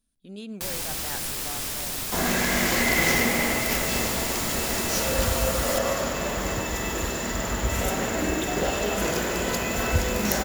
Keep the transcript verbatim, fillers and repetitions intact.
You needn't worry about that, the boss said.